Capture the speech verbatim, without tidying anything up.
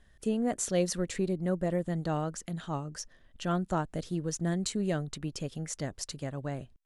Seeing that slaves were treated no better than dogs and hogs, John thought that he was none too young to be taking steps to get away.